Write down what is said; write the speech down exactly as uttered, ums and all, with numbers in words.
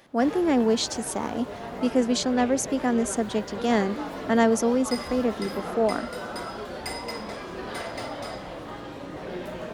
One thing I wish to say, because we shall never speak on this subject again, and I was always afraid of you before.